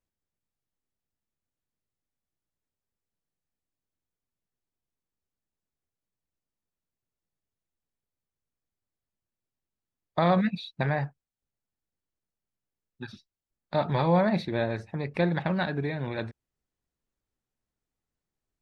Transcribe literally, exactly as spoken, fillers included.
اه ماشي تمام. بس اه ما هو ماشي، بس احنا بنتكلم، احنا قلنا ادريانو.